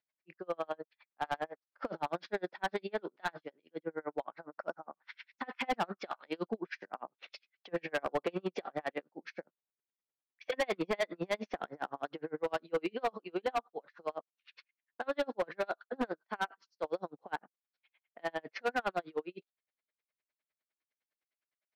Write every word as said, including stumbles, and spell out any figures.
一个呃课堂，是它是耶鲁大学的一个就是网上的课堂。他开场讲了一个故事啊，就是我给你讲一下这个故事。现在你先你先想一下啊，就是说有一个有一辆火车，然后这个火车嗯它走得很快，呃车上呢有一